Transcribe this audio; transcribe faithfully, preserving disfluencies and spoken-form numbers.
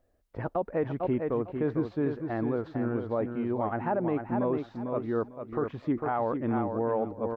to help educate both businesses and listeners like you on how to make the most of your purchasing power in the world of